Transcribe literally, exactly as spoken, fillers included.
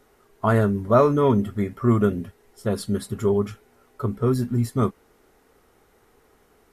"I am well known to be prudent," says Mister George, composedly smoking.